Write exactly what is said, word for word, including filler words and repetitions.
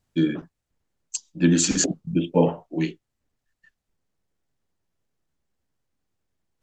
de, de laisser ce sport, oui.